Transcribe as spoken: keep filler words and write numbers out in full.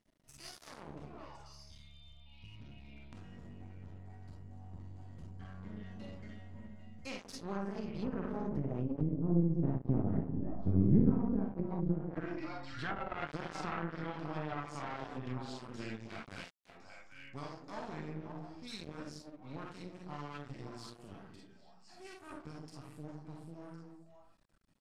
It was a beautiful day in Lou's backyard. You called up and you just started all the way outside and he was doing nothing. Well, Owen, he was working on his fort. Have you ever built a fort before?